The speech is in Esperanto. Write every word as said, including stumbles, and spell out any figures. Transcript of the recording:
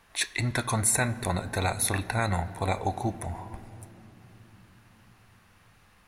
Ĉe interkonsenton de la sultano por la okupo.